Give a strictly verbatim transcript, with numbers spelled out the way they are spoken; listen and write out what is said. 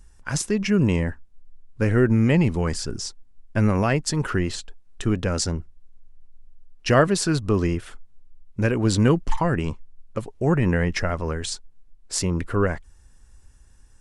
As they drew near, they heard many voices, and the lights increased to a dozen. Jarvis's belief that it was no party of ordinary travelers seemed correct.